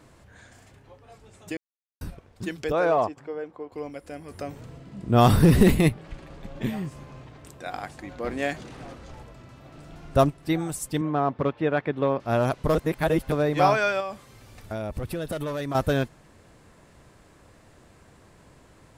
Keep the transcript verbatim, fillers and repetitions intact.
Tím pětadvacítkovým kulometem ho tam. No. Tak, výborně. Tam tím s tím protirakedlo, uh, protikadejtovejma, jo, jo, jo. Uh, protiletadlovejma ten